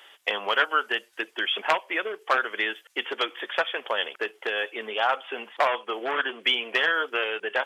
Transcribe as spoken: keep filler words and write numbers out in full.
and whatever that, that there's some help. The other part of it is it's about succession planning, that uh, in the absence of the warden being there, the, the